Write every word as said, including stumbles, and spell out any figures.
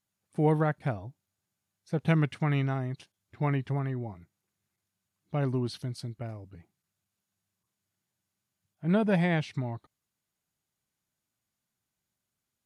For Raquel, September twenty-ninth, twenty twenty-one, by Louis Vincent Balby. Another hash mark.